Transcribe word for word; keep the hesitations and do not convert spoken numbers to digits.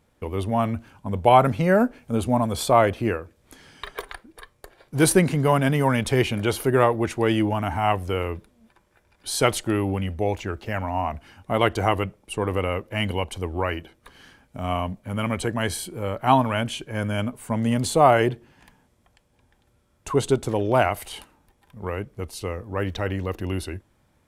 There's one on the bottom here, and there's one on the side here. This thing can go in any orientation. Just figure out which way you want to have the set screw when you bolt your camera on. I like to have it sort of at an angle up to the right. Um, and then I'm going to take my uh, Allen wrench, and then from the inside, twist it to the left. Right, that's uh, righty-tighty, lefty-loosey.